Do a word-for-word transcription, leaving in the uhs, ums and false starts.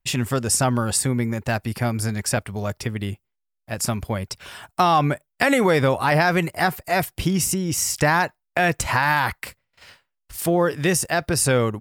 for the summer, assuming that that becomes an acceptable activity at some point. Um, anyway, though, I have an F F P C stat attack for this episode.